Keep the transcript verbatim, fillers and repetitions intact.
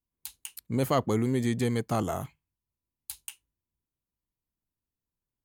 Mẹ́fà pẹ̀lú méje jẹ́ mẹ́tàlá.